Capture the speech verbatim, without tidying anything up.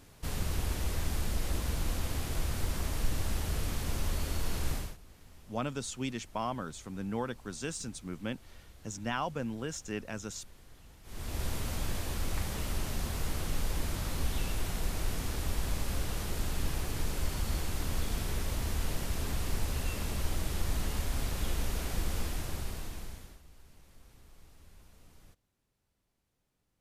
One of the Swedish bombers from the Nordic resistance movement has now been listed as a